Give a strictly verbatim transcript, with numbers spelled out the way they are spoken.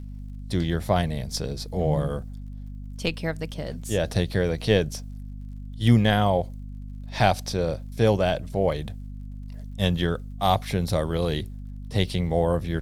do your finances or take care of the kids. Yeah, take care of the kids. You now have to fill that void, and your options are really taking more of your